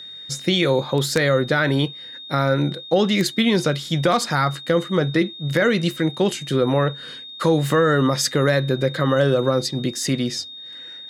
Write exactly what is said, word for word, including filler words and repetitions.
Theo, Jose, or Danny, and all the experience that he does have come from a di- very different culture to the more covert masquerade that the Camarilla runs in big cities.